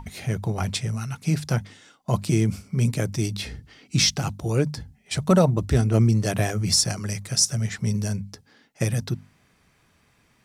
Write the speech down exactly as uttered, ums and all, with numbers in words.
Kovács Évának hívták, aki minket így istápolt, és akkor abban a pillanatban mindenre visszaemlékeztem, és mindent helyre tudtam